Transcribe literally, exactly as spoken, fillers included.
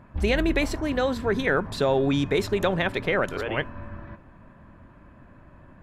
The enemy basically knows we're here, so we basically don't have to care at this Ready. point.